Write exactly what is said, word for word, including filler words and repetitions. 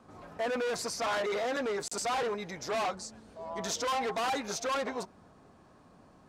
Enemy of society, enemy of society when you do drugs. You're destroying your body, you're destroying people's